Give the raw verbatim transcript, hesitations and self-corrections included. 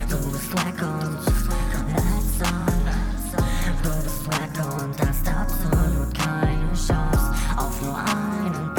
Throw the slack on, lights on. Throw the slack on, dann stoppt und nur keine Chance auf nur einen